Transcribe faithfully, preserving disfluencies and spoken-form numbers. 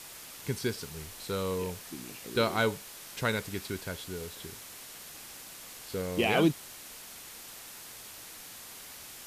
consistently. So yeah, the, I try not to get too attached to those two. So yeah, yeah. I would.